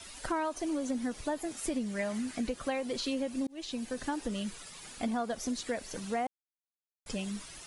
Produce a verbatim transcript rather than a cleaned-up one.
Carlton was in her pleasant sitting room and declared that she had been wishing for company, and held up some strips of red writing.